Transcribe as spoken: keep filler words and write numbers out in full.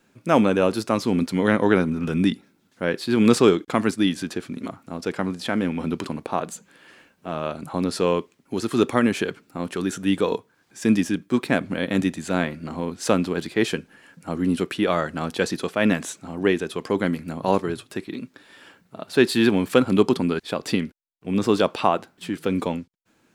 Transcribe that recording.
那我们来聊就是当时我们怎么 organize 的能力 right？ 其实我们那时候有 conference lead 是 Tiffany 嘛，然后在 conference lead 下面我们很多不同的 pods， 呃，然后那时候我是负责 partnership， 然后 Jolie 是 legal，Cindy 是 bootcamp， right? Andy design， 然后 Sun 做 education， 然后 Rini 做 P R， 然后 Jessie 做 finance， 然后 Ray 在做 programming， 然后 Oliver 在做 ticketing， 呃，所以其实我们分很多不同的小 team， 我们那时候叫 pod 去分工。